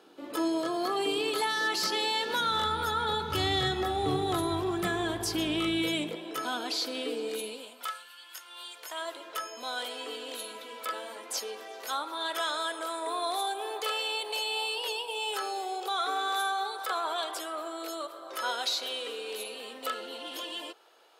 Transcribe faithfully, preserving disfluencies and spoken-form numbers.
আসেনি